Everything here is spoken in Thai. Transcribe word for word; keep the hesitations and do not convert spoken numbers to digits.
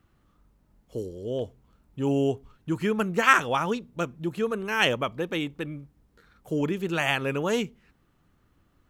โหยูยูคิดว่ามันยากวะเฮ้ยแบบยูคิดว่ามันง่ายเหรอแบบได้ไปเป็นครูที่ฟินแลนด์เลยนะเว้ย